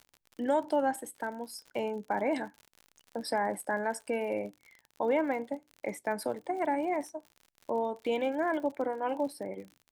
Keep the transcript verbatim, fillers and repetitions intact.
no todas estamos en pareja. O sea, están las que obviamente están solteras y eso, o tienen algo, pero no algo serio.